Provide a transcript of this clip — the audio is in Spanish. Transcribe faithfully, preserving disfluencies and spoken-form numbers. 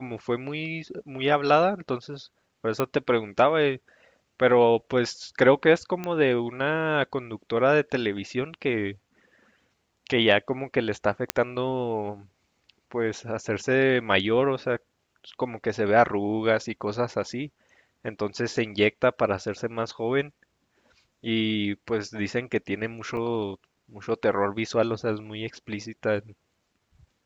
como fue muy, muy hablada, entonces por eso te preguntaba, eh, pero pues creo que es como de una conductora de televisión que, que ya como que le está afectando pues hacerse mayor, o sea, es como que se ve arrugas y cosas así, entonces se inyecta para hacerse más joven y pues dicen que tiene mucho, mucho terror visual, o sea, es muy explícita.